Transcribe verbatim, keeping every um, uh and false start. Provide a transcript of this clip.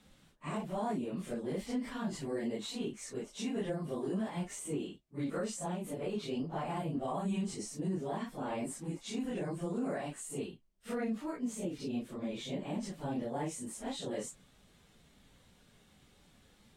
Add volume for lift and contour in the cheeks with Juvederm Voluma X C. Reverse signs of aging by adding volume to smooth laugh lines with Juvederm Voluma X C. For important safety information and to find a licensed specialist,